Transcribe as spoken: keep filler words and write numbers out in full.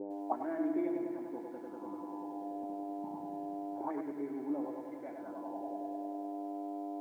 ก่อนหน้านี้ก็ยังทำตัวเฉยๆพอไอ้จะไปรู้แล้วว่าเขาคิดแบบนั้น